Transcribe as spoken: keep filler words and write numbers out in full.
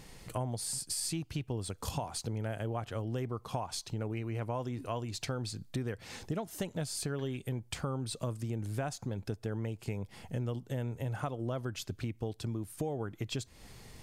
almost see people as a cost. I mean, I, I watch a oh, labor cost. You know, we, we have all these all these terms that do there. They don't think necessarily in terms of the investment that they're making and the and, and how to leverage the people to move forward. It just